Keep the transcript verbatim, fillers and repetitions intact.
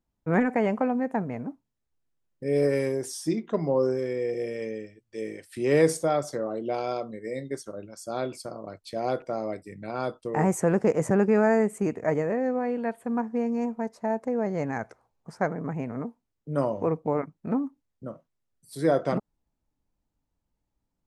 Bueno, que allá en Colombia también, ¿no? Eh, sí, como de, de fiesta, se baila merengue, se baila salsa, bachata, Ah, vallenato. eso es lo que, eso es lo que iba a decir. Allá debe bailarse más bien es bachata y vallenato. O sea, me imagino, ¿no? No, Por, por, ¿no? no. O sea, también